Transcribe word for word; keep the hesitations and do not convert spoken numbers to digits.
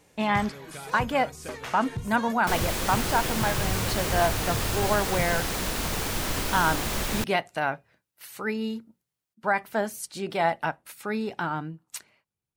And I get bumped, number one, I get bumped up in my room to the, the floor where um, you get the free breakfast, you get a free um,